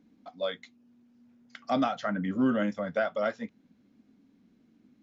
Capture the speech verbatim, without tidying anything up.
Like, I'm not trying to be rude or anything like that, but I think